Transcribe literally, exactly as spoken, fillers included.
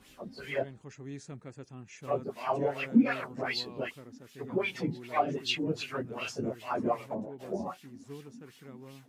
شیرین خوشویی هم کساتان شاد the way to explain that she wants to drink less than a five dollar bottle of wine.